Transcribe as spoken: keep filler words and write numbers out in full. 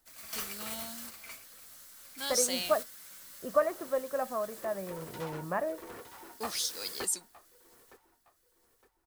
No, no Pero sé. ¿y cuál, ¿Y cuál es tu película favorita de, de Marvel? Uy, oye, su